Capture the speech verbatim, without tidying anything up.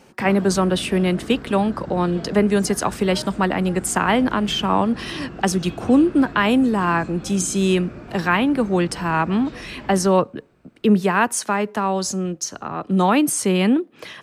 Keine besonders schöne Entwicklung. Und wenn wir uns jetzt auch vielleicht noch mal einige Zahlen anschauen, also die Kundeneinlagen, die Sie reingeholt haben, also im Jahr zweitausendneunzehn